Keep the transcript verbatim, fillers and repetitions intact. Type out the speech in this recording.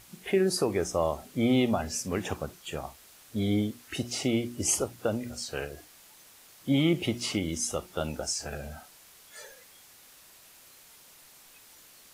필 속에서 이 말씀을 적었죠. 이 빛이 있었던 것을, 이 빛이 있었던 것을.